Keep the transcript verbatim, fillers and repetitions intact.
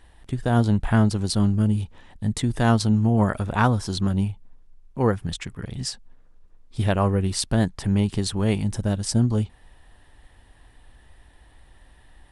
two thousand pounds of his own money, and two thousand more of Alice's money, or of Mister Gray's, he had already spent to make his way into that assembly.